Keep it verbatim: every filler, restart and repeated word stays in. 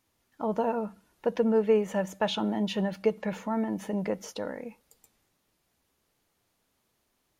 Although, but the movies have special mention of good performance and good story.